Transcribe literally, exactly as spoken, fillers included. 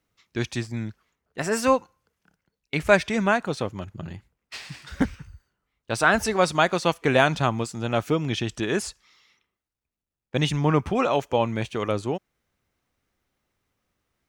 durch diesen, das ist so, ich verstehe Microsoft manchmal nicht. Das Einzige, was Microsoft gelernt haben muss in seiner Firmengeschichte ist, wenn ich ein Monopol aufbauen möchte oder so,